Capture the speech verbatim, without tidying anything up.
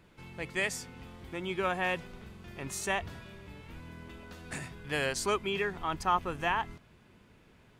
like this. Then you go ahead and set the slope meter on top of that.